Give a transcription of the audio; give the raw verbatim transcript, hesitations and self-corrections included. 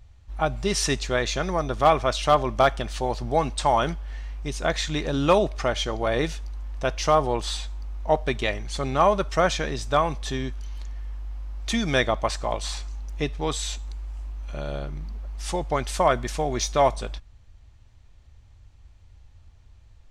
At this situation, when the valve has traveled back and forth one time, it's actually a low pressure wave that travels up again. So now the pressure is down to two megapascals. It was um, four point five before we started.